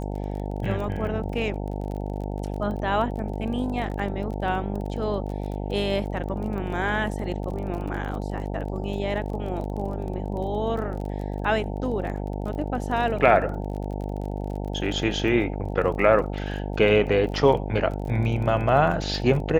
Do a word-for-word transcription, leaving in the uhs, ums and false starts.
Yo me acuerdo que cuando estaba bastante niña, a mí me gustaba mucho eh, estar con mi mamá, salir con mi mamá, o sea, estar con ella era como, como mi mejor aventura. ¿No te pasaba lo Claro, mismo? sí, sí, sí, pero claro, que de hecho, mira, mi mamá siempre